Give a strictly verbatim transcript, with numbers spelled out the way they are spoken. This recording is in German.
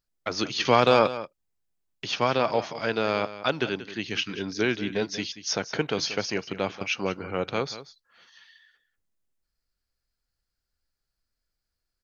Also ich war da, ich war da auf einer anderen griechischen Insel, die nennt sich Zakynthos. Ich weiß nicht, ob du davon schon mal gehört hast.